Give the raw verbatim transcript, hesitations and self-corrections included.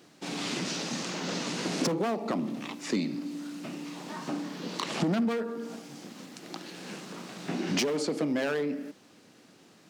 The welcome theme. Remember Joseph and Mary